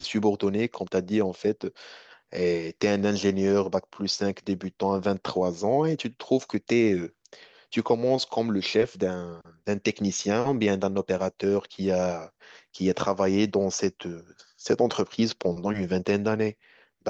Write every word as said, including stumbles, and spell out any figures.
subordonné, comme tu as dit, en fait, tu es un ingénieur, bac plus cinq débutant à vingt-trois ans, et tu te trouves que t'es, euh, tu commences comme le chef d'un d'un technicien ou bien d'un opérateur qui a, qui a travaillé dans cette, euh, cette entreprise pendant une vingtaine d'années.